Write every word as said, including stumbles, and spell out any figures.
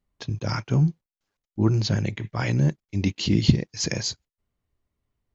Datum wurden seine Gebeine in die Kirche Ss.